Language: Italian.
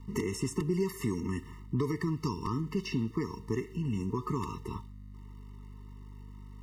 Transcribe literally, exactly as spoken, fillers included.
Si stabilì a Fiume, dove cantò anche cinque opere in lingua croata.